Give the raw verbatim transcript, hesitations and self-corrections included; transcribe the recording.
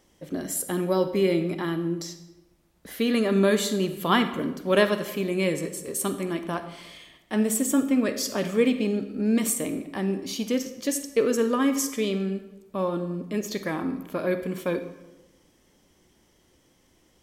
and well-being and feeling emotionally vibrant, whatever the feeling is, it's it's something like that. And this is something which I'd really been missing. And she did just, it was a live stream on Instagram for Open Folk